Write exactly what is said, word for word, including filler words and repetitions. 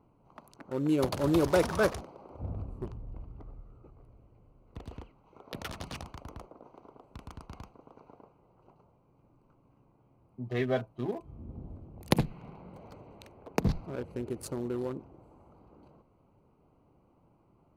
Oh Neo, oh Neo, back, back. They were two? I think it's only one.